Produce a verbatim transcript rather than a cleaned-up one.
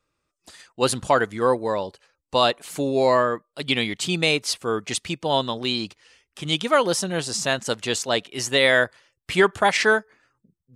wasn't part of your world, but for, you know, your teammates, for just people in the league, can you give our listeners a sense of just like, is there peer pressure